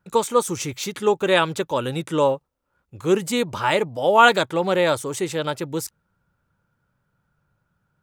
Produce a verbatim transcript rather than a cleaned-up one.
कसलो सुशिक्षीत लोक रे आमचे कॉलनींतलो. गरजेभायर बोवाळ घातलो मरे ह्या असोसिएशनाचे बसकेन.